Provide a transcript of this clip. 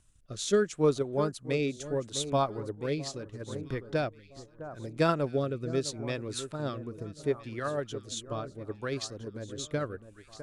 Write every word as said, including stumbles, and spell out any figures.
A search was at once made toward the spot where the bracelet had been picked up, and the gun of one of the missing men was found within fifty yards of the spot where the bracelet had been discovered.